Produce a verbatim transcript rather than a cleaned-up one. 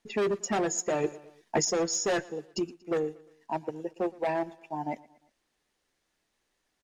Through the telescope, I saw a circle of deep blue and the little round planet.